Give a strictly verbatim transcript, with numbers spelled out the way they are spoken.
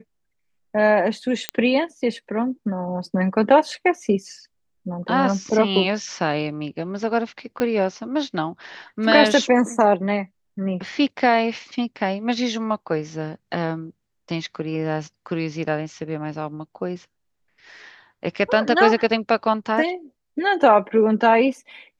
ah, as tuas experiências, pronto, não, se não encontrares, esquece isso. Não, também Ah, não te sim, eu preocupes. sei, amiga, mas agora fiquei curiosa. Mas não. Ficaste a Mas pensar, né, nisso. fiquei, fiquei. Mas diz-me uma coisa: ahm, tens curiosidade, curiosidade em saber mais alguma coisa? É que é tanta coisa Não, que eu tenho para contar. sim. Não estava a perguntar isso.